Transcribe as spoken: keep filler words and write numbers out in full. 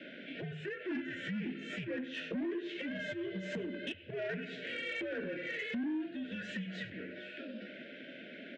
Você pode ver se as suas emoções são iguais para todos os sentimentos.